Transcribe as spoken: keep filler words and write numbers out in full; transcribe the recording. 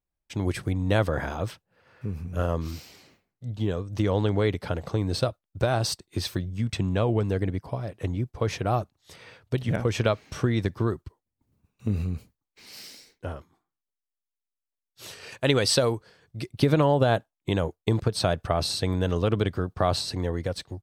which we never have. Mm-hmm. Um, you know, the only way to kind of clean this up best is for you to know when they're going to be quiet, and you push it up, but you yeah. push it up pre the group. Mm-hmm. Um, anyway, so g- given all that, you know, input side processing, and then a little bit of group processing there, we got some